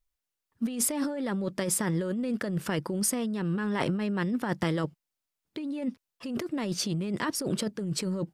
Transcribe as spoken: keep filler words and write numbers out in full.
Vì xe hơi là một tài sản lớn nên cần phải cúng xe nhằm mang lại may mắn và tài lộc. Tuy nhiên, hình thức này chỉ nên áp dụng cho từng trường hợp